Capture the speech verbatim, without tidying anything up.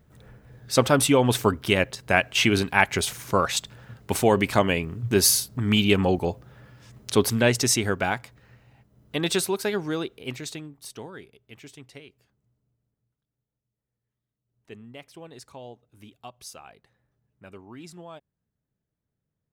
Sometimes you almost forget that she was an actress first before becoming this media mogul. So it's nice to see her back. And it just looks like a really interesting story, interesting take. The next one is called The Upside. Now, the reason why